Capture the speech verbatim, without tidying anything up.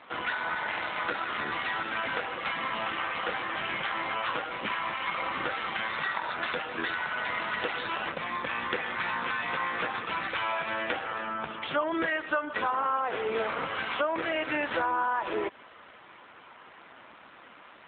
Show me some fire, show me desire.